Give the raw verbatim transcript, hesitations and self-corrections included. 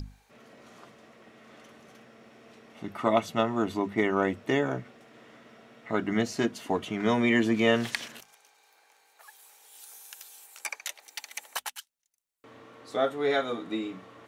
The cross member is located right there. Hard to miss it. It's fourteen millimeters again. So after we have the, the